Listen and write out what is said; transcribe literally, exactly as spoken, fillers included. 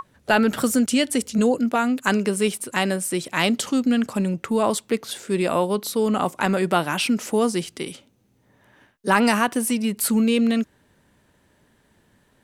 Damit präsentiert sich die Notenbank angesichts eines sich eintrübenden Konjunkturausblicks für die Eurozone auf einmal überraschend vorsichtig. Lange hatte sie die zunehmenden